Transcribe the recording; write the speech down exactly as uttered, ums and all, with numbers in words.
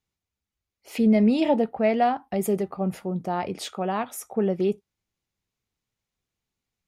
Finamira da quella eis ei da confruntar ils scolars culla veta.